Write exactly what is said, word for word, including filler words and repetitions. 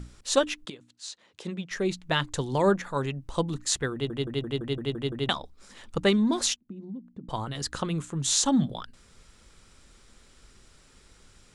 Such gifts can be traced back to large-hearted, public-spirited but they must be looked upon as coming from someone